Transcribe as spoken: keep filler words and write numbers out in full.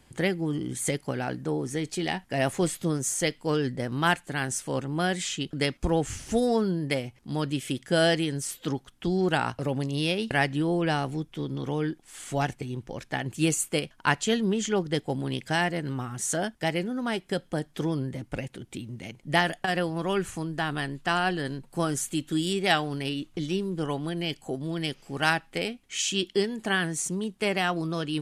întregul secol al douăzecilea, care a fost un secol de mari transformări și de profunde modificări în structura României, radioul a avut un rol foarte important. Este acel mijloc de comunicare în masă care nu numai că pătrunde pretutindeni, dar are un rol fundamental în constituirea unei limbi române comune curate și în transmiterea unor